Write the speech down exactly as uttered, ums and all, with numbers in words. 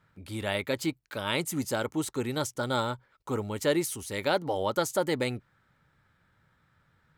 गिरायकाची कांयच विचारपूस करिनासतना कर्मचारी सुसेगाद भोंवत आसतात हे बँकेंत.